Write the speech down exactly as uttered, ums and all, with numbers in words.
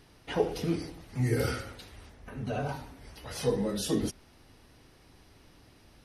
helped him. Yeah. And uh, I thought I might have